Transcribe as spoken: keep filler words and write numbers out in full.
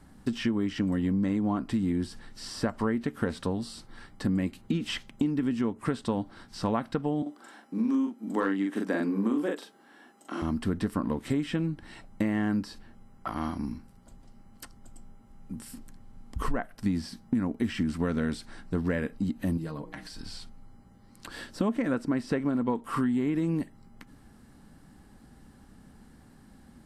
situation where you may want to use separate the crystals to make each individual crystal selectable, move, where you could then move it um, to a different location and um, correct these, you know, issues where there's the red and yellow X's. So okay, that's my segment about creating